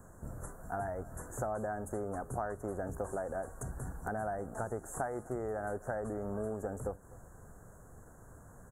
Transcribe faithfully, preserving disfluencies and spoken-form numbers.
I like saw dancing at parties and stuff like that, and I like got excited and I tried doing moves and stuff.